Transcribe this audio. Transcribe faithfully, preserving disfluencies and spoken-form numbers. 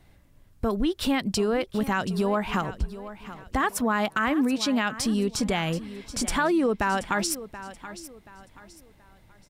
But we can't do it without your help. That's why I'm reaching out to you today to tell you about our